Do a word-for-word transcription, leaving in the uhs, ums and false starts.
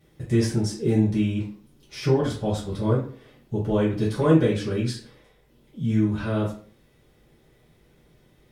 a distance in the shortest possible time. But by the time-based race, you have